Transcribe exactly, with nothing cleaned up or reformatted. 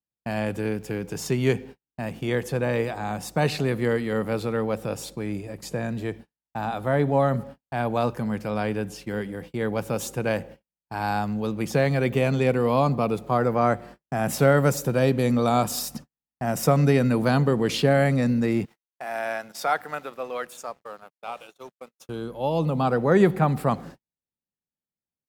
uh, to, to, to see you uh, here today, uh, especially if you're, you're a visitor with us. We extend you uh, a very warm uh, welcome. We're delighted you're, you're here with us today. Um, we'll be saying it again later on, but as part of our uh, service today being the last uh, Sunday in November, we're sharing in the, uh, in the sacrament of the Lord's Supper, and that is open to all, no matter where you've come from.